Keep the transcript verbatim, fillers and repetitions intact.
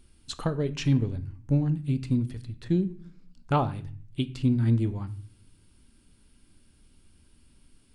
is Cartwright Chamberlain, born eighteen fifty-two, died eighteen ninety-one.